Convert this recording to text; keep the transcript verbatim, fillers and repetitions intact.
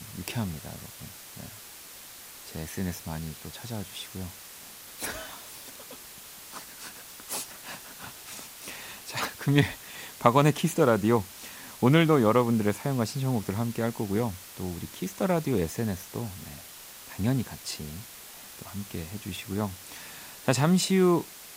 유쾌합니다, 여러분. 네. 제 에스엔에스 많이 또 찾아와 주시고요. 자, 금일 박원의 키스더 라디오. 오늘도 여러분들의 사연과 신청곡들 함께 할 거고요. 또 우리 키스더 라디오 에스엔에스도 네, 당연히 같이 또 함께 해주시고요. 자, 잠시 후